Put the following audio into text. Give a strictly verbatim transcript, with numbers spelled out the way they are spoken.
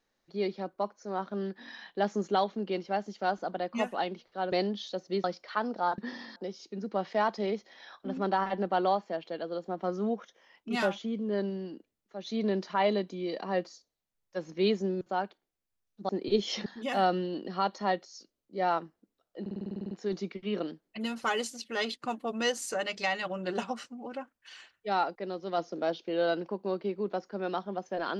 Hier, ich habe Bock zu machen, lass uns laufen gehen, ich weiß nicht was, aber der Kopf ja. eigentlich gerade, Mensch, das Wesen, ich kann gerade nicht, ich bin super fertig und mhm. dass man da halt eine Balance herstellt, also dass man versucht, die ja. verschiedenen, verschiedenen Teile, die halt das Wesen sagt, was ich, ja. ähm, hat halt, ja, in, zu integrieren. In dem Fall ist es vielleicht Kompromiss, eine kleine Runde laufen, oder? Ja, genau, sowas zum Beispiel. Dann gucken, okay, gut, was können wir machen, was wäre eine andere